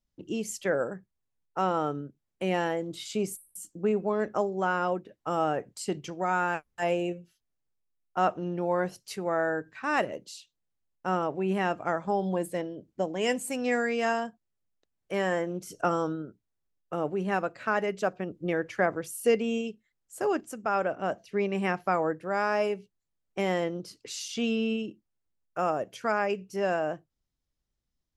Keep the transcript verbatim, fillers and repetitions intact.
Easter, um, and she's we weren't allowed uh, to drive up north to our cottage. Uh, we have our home was in the Lansing area, and um, uh, we have a cottage up in near Traverse City. So it's about a, a three and a half hour drive. And she uh, tried to